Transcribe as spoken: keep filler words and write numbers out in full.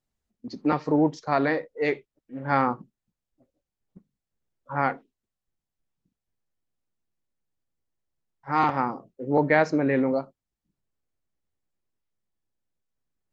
जितना फ्रूट्स खा लें एक। हाँ हाँ हाँ हाँ, वो गैस में ले लूंगा।